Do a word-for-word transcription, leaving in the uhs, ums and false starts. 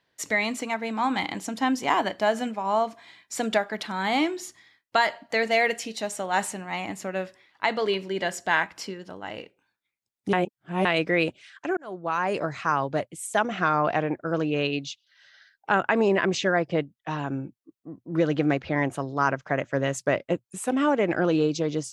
experiencing every moment. And sometimes, yeah, that does involve some darker times, but they're there to teach us a lesson, right? And sort of, I believe, lead us back to the light. Yeah, I, I agree. I don't know why or how, but somehow at an early age, uh, I mean, I'm sure I could um, really give my parents a lot of credit for this, but it, somehow at an early age, I just